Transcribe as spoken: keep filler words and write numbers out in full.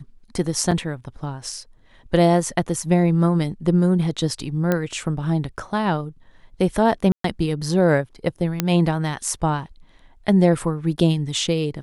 to the center of the Place. But as at this very moment the moon had just emerged from behind a cloud, they thought they might be observed if they remained on that spot, and therefore regained the shade of